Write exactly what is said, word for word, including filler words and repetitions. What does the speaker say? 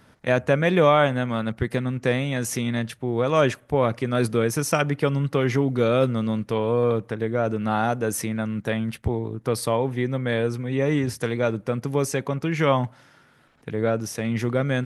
É até melhor, né, mano? Porque não tem assim, né? Tipo, é lógico, pô, aqui nós dois, você sabe que eu não tô julgando, não tô, tá ligado? Nada assim, né? Não tem, tipo, tô só ouvindo mesmo e é isso, tá ligado? Tanto você quanto o João, tá ligado? Sem julgamento.